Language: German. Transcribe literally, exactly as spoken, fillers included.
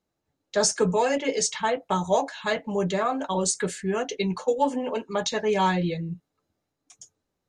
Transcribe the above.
Das Gebäude ist halb barock, halb modern ausgeführt in Kurven und Materialien.